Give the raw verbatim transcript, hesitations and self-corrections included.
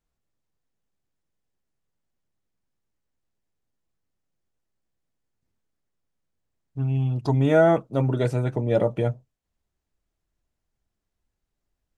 Mm, comía hamburguesas de comida rápida.